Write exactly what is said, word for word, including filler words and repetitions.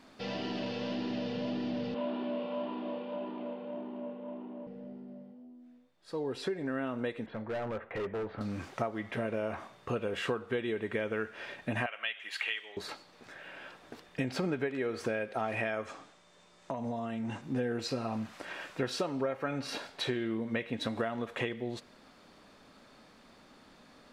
So we're sitting around making some ground lift cables and thought we'd try to put a short video together and how to make these cables. In some of the videos that I have online, there's um, there's some reference to making some ground lift cables.